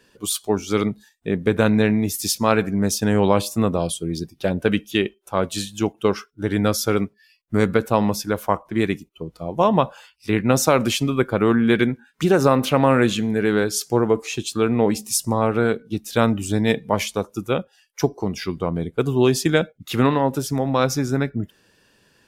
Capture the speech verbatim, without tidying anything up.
bu sporcuların bedenlerinin istismar edilmesine yol açtığını daha sonra izledik. Yani tabii ki tacizci doktor Larry Nassar'ın müebbet almasıyla farklı bir yere gitti o dava ama Larry Nassar dışında da Karolilerin biraz antrenman rejimleri ve spora bakış açılarının o istismarı getiren düzeni başlattı da çok konuşuldu Amerika'da. Dolayısıyla iki bin on altı Simone Biles'i izlemek müthiş.